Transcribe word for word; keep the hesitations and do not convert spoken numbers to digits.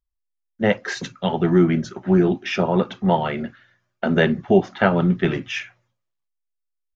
Next are the ruins of Wheal Charlotte Mine and then Porthtowan village.